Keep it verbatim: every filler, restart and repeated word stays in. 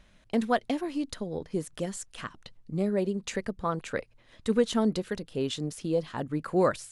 And whatever he told, his guests capped, narrating trick upon trick, to which on different occasions he had had recourse.